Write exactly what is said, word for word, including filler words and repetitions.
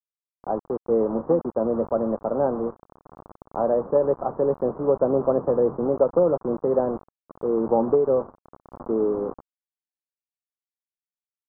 al jefe Muset y también de Juan N. Fernández. Agradecerles, hacerles extensivo también con ese agradecimiento a todos los que integran el bombero de